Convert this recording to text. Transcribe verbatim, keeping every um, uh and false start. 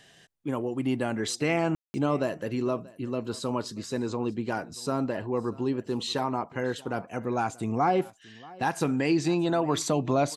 you know, what we need to understand, you know, that, that he loved, he loved us so much that he sent his only begotten son, that whoever believeth him shall not perish, but have everlasting life. That's amazing. You know, we're so blessed